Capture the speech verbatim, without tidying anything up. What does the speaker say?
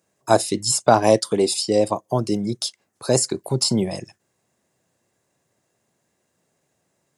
a fait disparaître les fièvres endémiques presque continuelles.